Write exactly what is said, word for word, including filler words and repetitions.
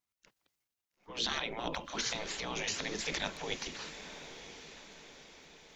Usare in modo coscienzioso i servizi gratuiti.